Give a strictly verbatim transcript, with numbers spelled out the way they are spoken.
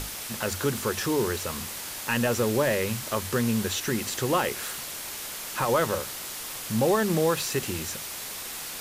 as good for tourism and as a way of bringing the streets to life. However, more and more cities